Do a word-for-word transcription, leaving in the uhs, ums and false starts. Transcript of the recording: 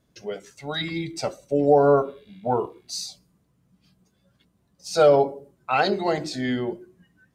with three to four words. So I'm going to